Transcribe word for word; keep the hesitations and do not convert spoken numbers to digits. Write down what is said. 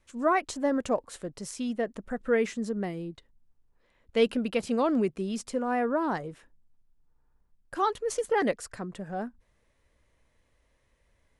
Write to them at Oxford to see that the preparations are made. They can be getting on with these till I arrive. Can't Missus Lennox come to her?